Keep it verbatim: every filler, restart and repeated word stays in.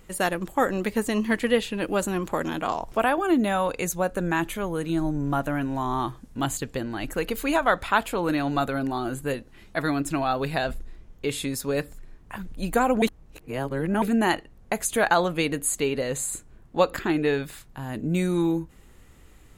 is that important? Because in her tradition, it wasn't important at all. What I want to know is what the matrilineal mother-in-law must have been like. Like, if we have our patrilineal mother-in-laws that every once in a while we have issues with, you got to wait together. Not even that extra elevated status. What kind of uh, new